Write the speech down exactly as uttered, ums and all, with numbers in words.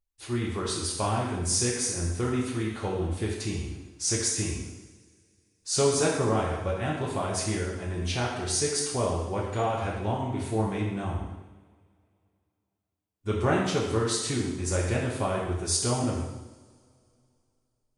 three verses five and six and thirty-three colon fifteen, sixteen. So Zechariah but amplifies here and in chapter six twelve what God had long before made known. The branch of verse two is identified with the stone of